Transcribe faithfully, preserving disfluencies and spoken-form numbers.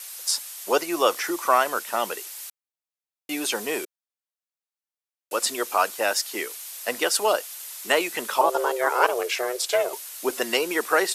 Whether you love true crime or comedy, news or news, what's in your podcast queue? And guess what? Now you can call them on your auto insurance too with the Name Your Price